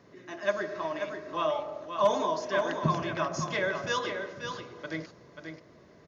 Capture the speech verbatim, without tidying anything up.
And every pony, every pony well, well, almost every almost pony every got pony scared got Philly. Scared Philly. I think, I think.